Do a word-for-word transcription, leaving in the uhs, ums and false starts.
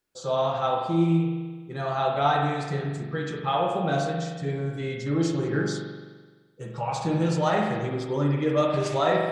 saw how he, you know, how God used him to preach a powerful message to the Jewish leaders. It cost him his life, and he was willing to give up his life